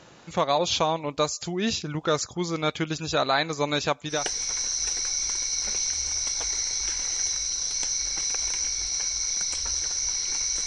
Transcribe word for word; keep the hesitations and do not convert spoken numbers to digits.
vorausschauen und das tue ich. Lukas Kruse natürlich nicht alleine, sondern ich habe wieder